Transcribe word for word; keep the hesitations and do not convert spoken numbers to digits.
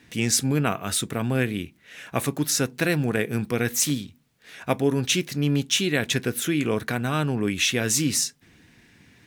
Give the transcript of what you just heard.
tins mâna asupra mării, a făcut să tremure împărății, a poruncit nimicirea cetățuilor Canaanului și a zis: